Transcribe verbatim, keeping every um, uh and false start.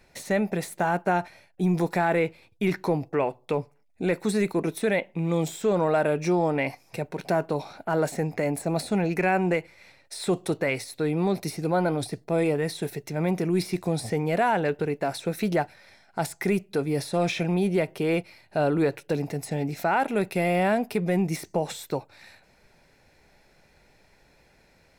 sempre stata invocare il complotto. Le accuse di corruzione non sono la ragione che ha portato alla sentenza, ma sono il grande sottotesto. In molti si domandano se poi adesso effettivamente lui si consegnerà alle autorità. Sua figlia ha scritto via social media che uh, lui ha tutta l'intenzione di farlo e che è anche ben disposto